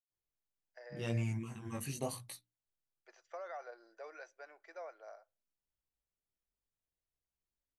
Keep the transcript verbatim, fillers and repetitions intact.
آه، يعني ما ما فيش ضغط. بتتفرج على الدوري الاسباني وكده ولا؟